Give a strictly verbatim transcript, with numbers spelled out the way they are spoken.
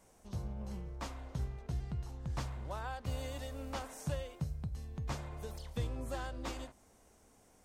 Why didn't I say the things I needed?